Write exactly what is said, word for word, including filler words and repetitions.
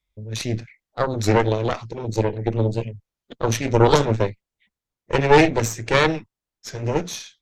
ولا شيدر او موتزاريلا، لا حطينا موتزاريلا، جبنا موتزاريلا او شيدر والله ما فاكر. anyway بس كان ساندوتش